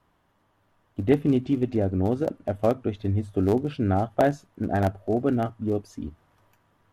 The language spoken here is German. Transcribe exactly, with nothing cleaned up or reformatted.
Die definitive Diagnose erfolgt durch den histologischen Nachweis in einer Probe nach Biopsie.